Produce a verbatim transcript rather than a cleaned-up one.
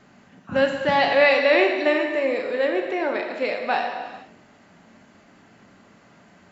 The sad wait, let me let me think let me think of it. Okay, but